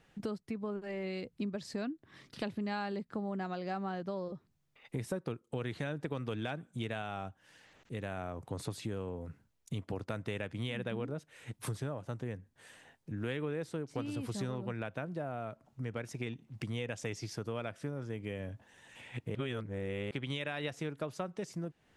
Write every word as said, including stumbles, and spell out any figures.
dos tipos de inversión, que al final es como una amalgama de todo. Exacto. Originalmente cuando LAN y era, era con socio importante, era Piñera, ¿te Ujú. acuerdas? Funcionaba bastante bien. Luego de eso, cuando se Sí, sí me fusionó acuerdo. con Latam, ya me parece que el- Piñera se deshizo toda la acción, así que, eh, bueno, eh, que Piñera haya sido el causante, sino